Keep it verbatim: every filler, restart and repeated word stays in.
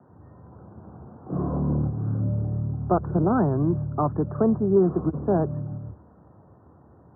But for lions, after twenty years of research,